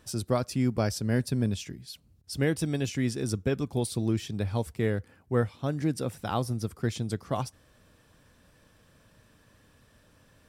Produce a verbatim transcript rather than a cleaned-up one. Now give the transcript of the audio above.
This is brought to you by Samaritan Ministries. Samaritan Ministries is a biblical solution to healthcare where hundreds of thousands of Christians across